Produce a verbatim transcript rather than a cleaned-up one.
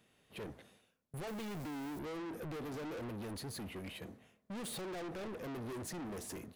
What do you do when there is an emergency situation? You send out an emergency message.